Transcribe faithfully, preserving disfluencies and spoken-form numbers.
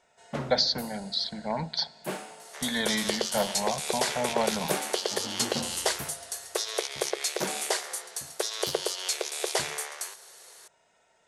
La semaine suivante, il est réélu à voix contre un wallon.